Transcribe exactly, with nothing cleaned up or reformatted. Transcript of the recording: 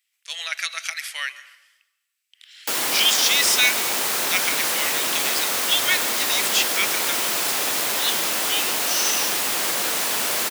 Vamos lá, que é o da Califórnia. Justiça da Califórnia autoriza Uber e Lyft a tratar